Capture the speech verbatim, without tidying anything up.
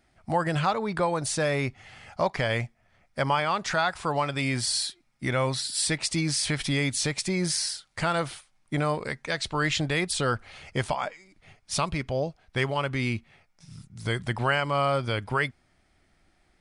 Morgan, how do we go and say, okay, am I on track for one of these, you know, sixties, fifty-eight, sixties kind of, you know, expiration dates? Or if I, some people, they want to be the, the grandma, the great